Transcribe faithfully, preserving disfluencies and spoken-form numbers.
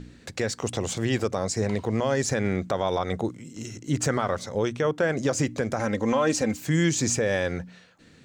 keskustelussa viitataan siihen niin kuin naisen tavallaan niin kuin itsemääräämisen oikeuteen ja sitten tähän niin kuin naisen fyysiseen